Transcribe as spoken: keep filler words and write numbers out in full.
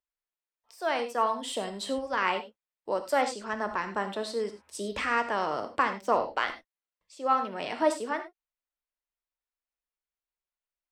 最终选出来我最喜欢的版本就是吉他的伴奏版，希望你们也会喜欢。